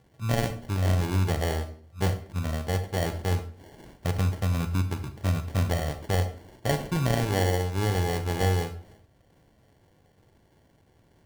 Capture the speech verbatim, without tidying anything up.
Next, we're going to read the whole book, you know, that's why it says, I think so many people just kind of turned out. So that's been my role, really, as a lawyer.